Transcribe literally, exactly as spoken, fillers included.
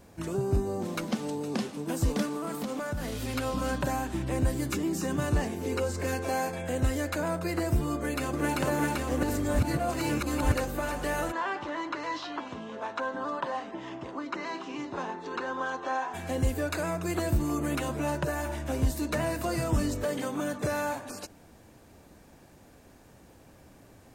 I see the more for my life, it no matter. And now you think say my life, it goes scatter. And now you copy the fool, bring up, bring up, bring up. And it's not get over you, you want the father. I can't get shit, I can know that. Can we take it back to the matter? And if you copy the fool, bring up plata. I used to die for your waste and your matter.